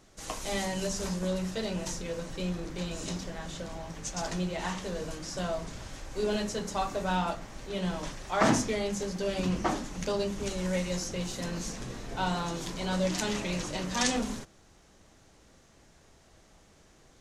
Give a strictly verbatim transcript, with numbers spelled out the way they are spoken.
And this was really fitting this year, the theme being international uh, media activism. So we wanted to talk about, you know, our experiences doing, building community radio stations um, in other countries, and kind of